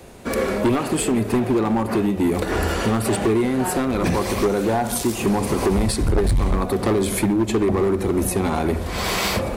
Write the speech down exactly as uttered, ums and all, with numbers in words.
I nostri sono i tempi della morte di Dio. La nostra esperienza nel rapporto con i ragazzi ci mostra come essi crescono nella totale sfiducia dei valori tradizionali.